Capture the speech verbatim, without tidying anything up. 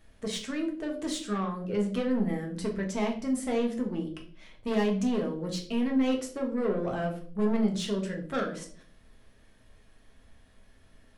The strength of the strong is given them to protect and save the weak, the ideal which animates the rule of women and children first,